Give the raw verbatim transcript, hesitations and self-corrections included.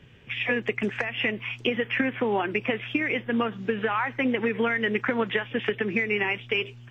sure that the confession is a truthful one, because here is the most bizarre thing that we've learned in the criminal justice system here in the United States.